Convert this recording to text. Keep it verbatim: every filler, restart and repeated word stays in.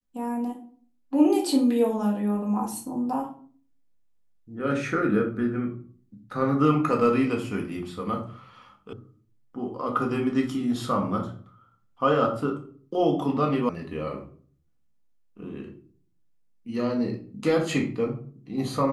Yani bunun için bir yol arıyorum aslında. Ya şöyle benim tanıdığım kadarıyla söyleyeyim sana. Bu akademideki insanlar hayatı o okuldan ibaret ediyor abi. Ee, Yani gerçekten insan